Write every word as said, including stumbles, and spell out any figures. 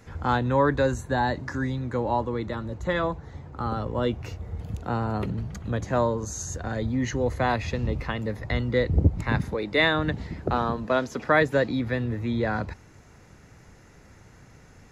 uh, nor does that green go all the way down the tail. Uh, like um, Mattel's uh, usual fashion, they kind of end it halfway down, um, but I'm surprised that even the uh,